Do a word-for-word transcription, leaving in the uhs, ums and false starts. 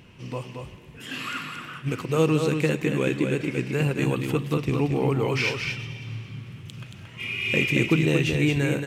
مقدار الزكاة الواجبة في الذهب والفضة ربع العشر، أي في كل عشرين